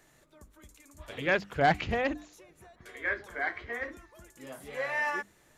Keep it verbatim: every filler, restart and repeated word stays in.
Are you guys crackheads? Are you guys crackheads? Yeah. Yeah.